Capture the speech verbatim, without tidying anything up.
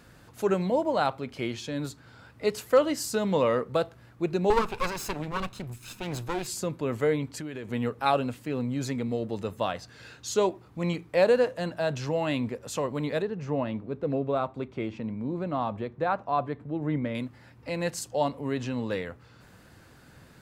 For the mobile applications, it's fairly similar, but with the mobile, as I said, we want to keep things very simple and very intuitive when you're out in the field and using a mobile device. So when you edit a, a drawing, sorry, when you edit a drawing with the mobile application, you move an object, that object will remain in its own original layer.